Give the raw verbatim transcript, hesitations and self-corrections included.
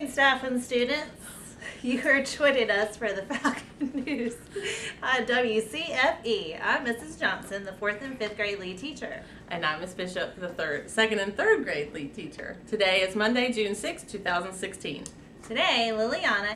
Staff and students, you are joining us for the Falcon News on W C F E. I'm Missus Johnson, the fourth and fifth grade lead teacher. And I'm Miz Bishop, the third, second and third grade lead teacher. Today is Monday, June sixth, two thousand sixteen. Today, Liliana